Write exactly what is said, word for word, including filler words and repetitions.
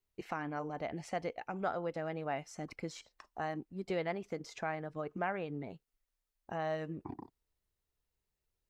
fine, I'll let it. And I said, I'm not a widow anyway. I said, because um, you're doing anything to try and avoid marrying me. Um,